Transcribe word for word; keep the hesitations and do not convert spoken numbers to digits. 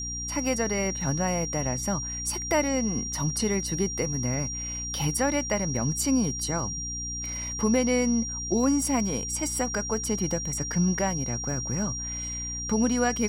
사계절의 변화에 따라서 색다른 정취를 주기 때문에 계절에 따른 명칭이 있죠. 봄에는 온 산이 새싹과 꽃에 뒤덮여서 금강이라고 하고요. 봉우리와 개